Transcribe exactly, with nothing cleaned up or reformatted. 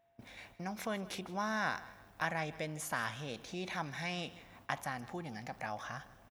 น้องเฟิร์นคิดว่าอะไรเป็นสาเหตุที่ทำให้อาจารย์พูดอย่างนั้นกับเราคะ